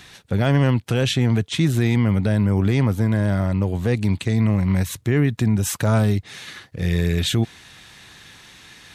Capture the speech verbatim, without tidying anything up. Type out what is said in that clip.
וגם אם הם טרשים וצ'יזיים, הם עדיין מעולים, אז הנה הנורווגים קיינו עם Spirit in the Sky, שהוא